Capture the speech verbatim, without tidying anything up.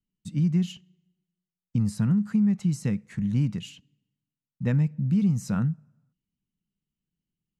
cüz'idir, insanın kıymeti ise küllidir. Demek bir insan